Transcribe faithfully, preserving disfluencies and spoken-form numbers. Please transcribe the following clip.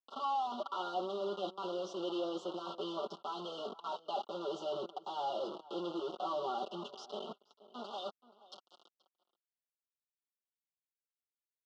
Paul, uh, when you're looking at Ponderosa videos and not being able to find it, uh, that there was an uh, interview with Omar. Interesting. Okay.